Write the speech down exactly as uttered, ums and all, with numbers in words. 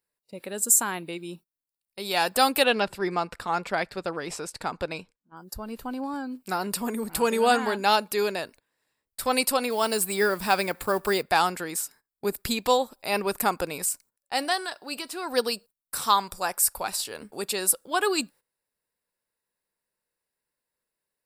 Take it as a sign, baby. Yeah, don't get in a three-month contract with a racist company. Not in twenty twenty-one. Not in twenty twenty-one, we're not doing it. twenty twenty-one is the year of having appropriate boundaries with people and with companies. And then we get to a really complex question, which is, what do we